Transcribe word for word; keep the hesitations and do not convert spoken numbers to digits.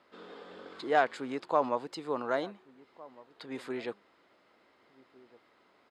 yacu yitwa Umubavu T V Online tubifurije